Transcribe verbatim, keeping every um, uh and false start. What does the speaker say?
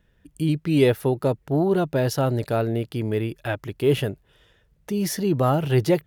E P F O का पूरा पैसा निकालने की मेरी एप्लिकेशन तीसरी बार रिजेक्ट